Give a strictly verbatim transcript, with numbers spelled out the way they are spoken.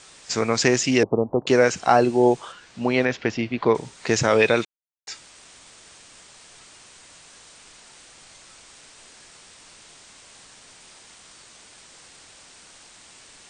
So, no sé si de pronto quieras algo muy en específico que saber al...